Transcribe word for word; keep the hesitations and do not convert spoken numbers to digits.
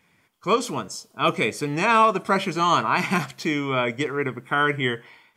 Close ones. Okay, so now the pressure's on. I have to uh, get rid of a card here.